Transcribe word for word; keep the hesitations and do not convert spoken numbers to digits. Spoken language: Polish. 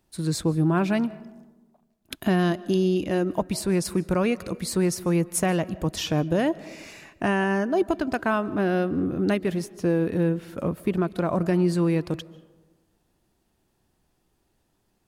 w cudzysłowie marzeń i opisuje swój projekt, opisuje swoje cele i potrzeby. No i potem taka, najpierw jest firma, która organizuje to,